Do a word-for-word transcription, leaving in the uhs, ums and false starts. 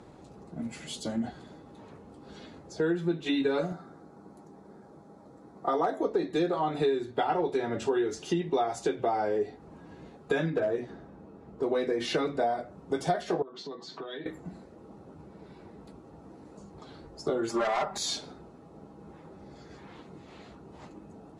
Interesting. So here's Vegeta. I like what they did on his battle damage where he was ki blasted by Dende. The way they showed that. The texture works looks great. So there's that.